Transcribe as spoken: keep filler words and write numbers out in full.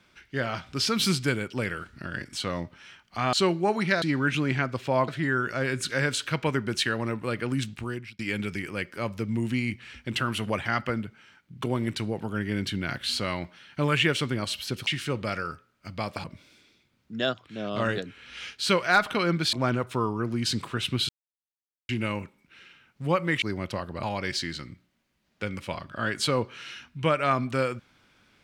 Yeah, The Simpsons did it later. All right, so uh, so what we have, he originally had the fog here. I, it's, I have a couple other bits here. I want to like at least bridge the end of the like of the movie in terms of what happened, going into what we're going to get into next. So unless you have something else specific, you feel better about the hub. No, no, I'm All right. good. So Avco Embassy lined up for a release in Christmas. You know, what makes you want to talk about holiday season than the fog? All right, so, but um, the